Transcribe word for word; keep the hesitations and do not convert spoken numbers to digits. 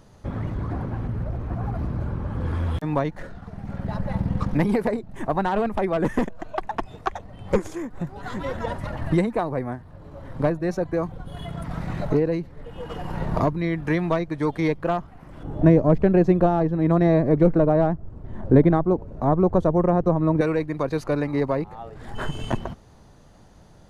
Bike नहीं है भाई, अपन आर वन फाइव वाले यही कहाँ भाई मैं गाइस देख सकते हो, ये रही अपनी ड्रीम बाइक जो कि एक्रा नहीं ऑस्टन रेसिंग का इन्होंने एग्जॉस्ट लगाया है, लेकिन आप लोग आप लोग का सपोर्ट रहा तो हम लोग जरूर एक दिन परचेस कर लेंगे ये बाइक।